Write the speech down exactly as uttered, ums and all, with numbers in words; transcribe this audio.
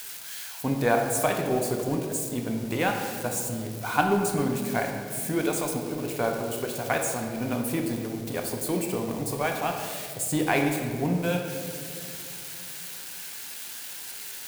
Und der zweite große Grund ist eben der, dass die Behandlungsmöglichkeiten für das, was noch übrig bleibt, also sprich der Reizdarm, die Dünndarm-Fehlbesiedlung, die Absorptionsstörungen und so weiter, dass die eigentlich im Grunde